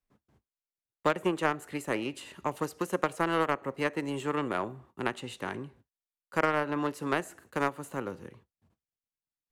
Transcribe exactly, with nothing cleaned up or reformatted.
Părți din ce am scris aici au fost puse persoanelor apropiate din jurul meu în acești ani, cărora le mulțumesc că mi-au fost alături.